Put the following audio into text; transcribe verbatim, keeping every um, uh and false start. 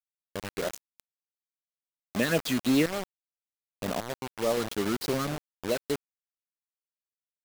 Men of Judea, and all who dwell in Jerusalem, let this